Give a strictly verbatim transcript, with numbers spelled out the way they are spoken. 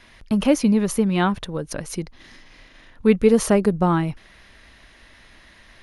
In case you never see me afterwards, I said, we'd better say goodbye.